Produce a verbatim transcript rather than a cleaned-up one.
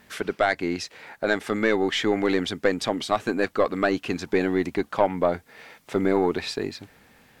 for the baggies. And then for Millwall, Sean Williams and Ben Thompson, I think they've got the makings of being a really good combo for Millwall this season.